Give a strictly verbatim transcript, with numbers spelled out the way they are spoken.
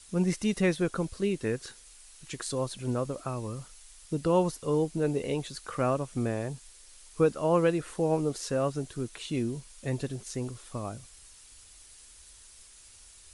When these details were completed, which exhausted another hour, the door was opened and the anxious crowd of men, who had already formed themselves into a queue, entered in single file.